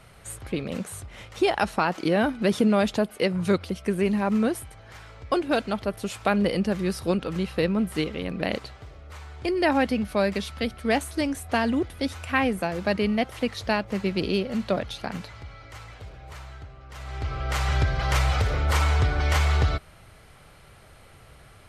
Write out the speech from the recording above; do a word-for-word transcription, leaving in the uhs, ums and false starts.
Streamings. Hier erfahrt ihr, welche Neustarts ihr wirklich gesehen haben müsst und hört noch dazu spannende Interviews rund um die Film- und Serienwelt. In der heutigen Folge spricht Wrestling-Star Ludwig Kaiser über den Netflix-Start der W W E in Deutschland.